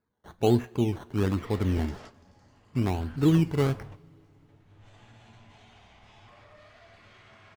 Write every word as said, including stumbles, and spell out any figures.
spoustu skvělých odměn. No, druhý projekt